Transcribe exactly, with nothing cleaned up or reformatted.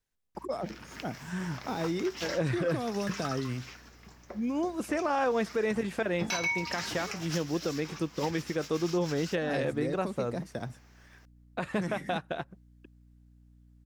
Aí, que qual a vantagem? Não, sei lá, é uma experiência diferente, sabe? Tem cachaça de jambu também que tu toma e fica todo dormente, Ah, é, é isso bem daí é qualquer engraçado. cachaça.